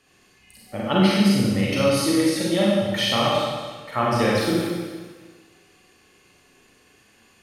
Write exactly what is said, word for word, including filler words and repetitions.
Beim anschließenden Major-Series-Turnier in Gstaad kamen sie als Fünfte.